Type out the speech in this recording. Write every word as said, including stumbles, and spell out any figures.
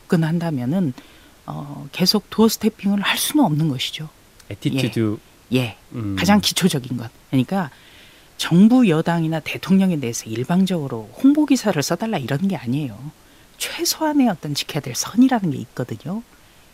접근한다면은 어, 계속 도어 스태핑을 할 수는 없는 것이죠. 애티튜드. 예, 예. 음. 가장 기초적인 것. 그러니까 정부 여당이나 대통령에 대해서 일방적으로 홍보 기사를 써달라 이런 게 아니에요. 최소한의 어떤 지켜야 될 선이라는 게 있거든요.